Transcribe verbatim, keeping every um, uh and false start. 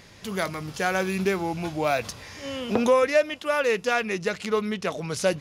tugamba mukyala binde b'omu bwati ng'oli emitwalo etaano ejja kilomita ku musajja